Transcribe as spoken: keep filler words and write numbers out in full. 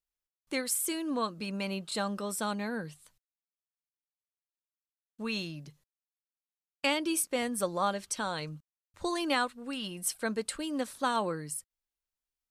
There soon won't be many jungles on Earth. Weed. Andy spends a lot of time pulling out weeds from between the flowers.